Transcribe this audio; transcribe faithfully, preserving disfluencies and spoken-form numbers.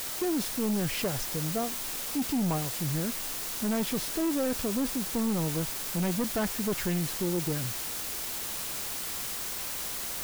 There is school near Sheston, about eighteen miles from here, and I shall stay there till this is blown over and I get back to the training school again.